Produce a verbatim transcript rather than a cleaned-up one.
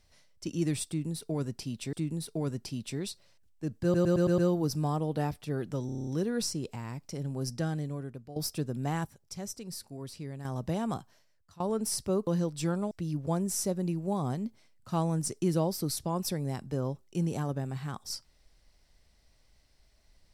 to either students or the teacher, students or the teachers. The bill, bill, bill was modeled after the Literacy Act and was done in order to bolster the math testing scores here in Alabama. Collins spoke at Hill Journal B one seventy-one. Collins is also sponsoring that bill in the Alabama House.